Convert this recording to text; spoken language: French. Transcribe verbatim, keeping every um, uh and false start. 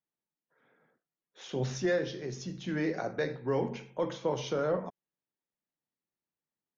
Son siège est situé à Begbroke, Oxfordshire.